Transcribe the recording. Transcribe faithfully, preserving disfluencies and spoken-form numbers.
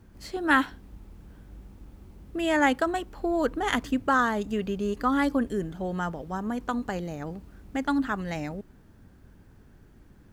ใช่ไหมมีอะไรก็ไม่พูดไม่อธิบายอยู่ดีๆก็ให้คนอื่นโทรมาบอกว่าไม่ต้องไปแล้วไม่ต้องทำแล้ว